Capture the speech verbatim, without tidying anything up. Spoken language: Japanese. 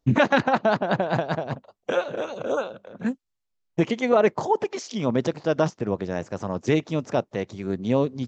で、結局あれ公的資金をめちゃくちゃ出してるわけじゃないですか。その税金を使って結局日